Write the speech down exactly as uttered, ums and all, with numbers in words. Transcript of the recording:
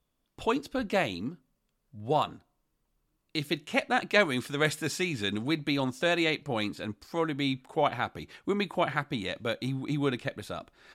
Points per game, one. If it kept that going for the rest of the season, we'd be on thirty-eight points and probably be quite happy. We wouldn't be quite happy yet, but he he would have kept us up.